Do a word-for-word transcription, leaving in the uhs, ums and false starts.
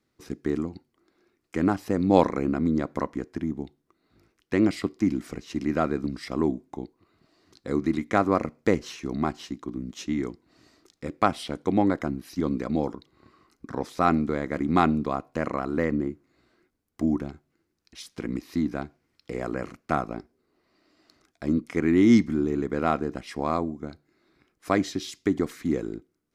cepelo, que nace e morre na miña propia tribo, ten a sotil fragilidade dun salouco e o delicado arpexio máxico dun chío, e pasa como unha canción de amor, rozando e agarimando a terra lene, pura, estremecida e alertada. A increíble levedade da súa auga faise espello fiel